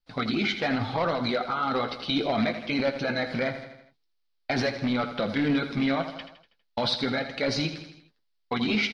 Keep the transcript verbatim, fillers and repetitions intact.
hogy Isten haragja árad ki a megtéretlenekre, ezek miatt a bűnök miatt, az következik, hogy Isten